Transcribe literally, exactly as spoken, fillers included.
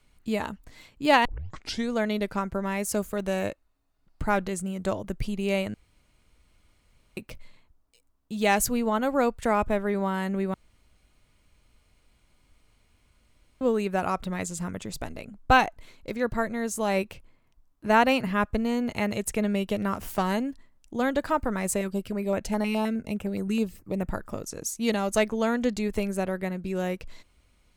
Yeah. Yeah. True learning to compromise. So for the Proud Disney Adult, the P D A, and like, yes, we want to rope drop everyone. We want to believe that optimizes how much you're spending. But if your partner's like, that ain't happening and it's going to make it not fun, learn to compromise. Say, okay, can we go at ten a.m. and can we leave when the park closes? You know, it's like learn to do things that are going to be like